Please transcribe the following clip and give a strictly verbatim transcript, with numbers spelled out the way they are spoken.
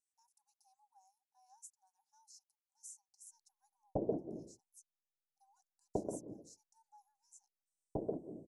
After we came away, I asked Mother how she could listen to such a rigmarole with her patients, and what good she supposed she had done by her visit.